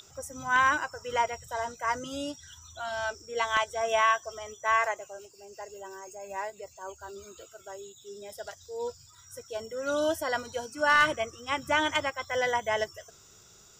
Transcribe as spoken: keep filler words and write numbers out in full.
Ke semua, apabila ada kesalahan kami, uh, bilang aja ya, komentar, ada kolom komentar bilang aja ya, biar tahu kami untuk perbaikinya sobatku. Sekian dulu, salam juah-juah, dan ingat jangan ada kata lelah dalam